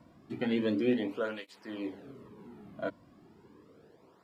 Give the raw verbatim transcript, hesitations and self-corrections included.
You can even do it in Flow next to